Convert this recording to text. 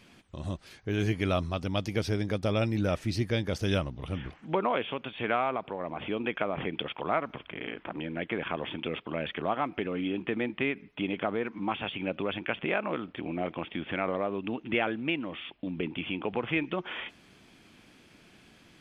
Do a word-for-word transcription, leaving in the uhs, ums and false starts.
Ajá. Es decir, que las matemáticas se den en catalán y la física en castellano, por ejemplo. Bueno, eso será la programación de cada centro escolar, porque también hay que dejar a los centros escolares que lo hagan, pero evidentemente tiene que haber más asignaturas en castellano. El Tribunal Constitucional ha hablado de al menos un veinticinco por ciento.